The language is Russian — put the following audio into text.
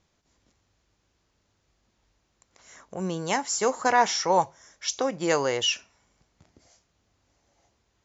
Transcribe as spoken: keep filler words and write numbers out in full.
у меня все хорошо что делаешь